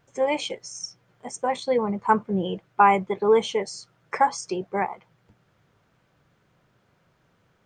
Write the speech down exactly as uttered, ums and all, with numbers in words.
It's delicious, especially when accompanied by the delicious, crusty bread.